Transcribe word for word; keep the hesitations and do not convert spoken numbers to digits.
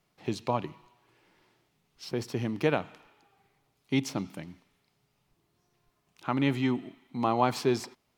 his body, says to him, get up, eat something. How many of you, my wife says,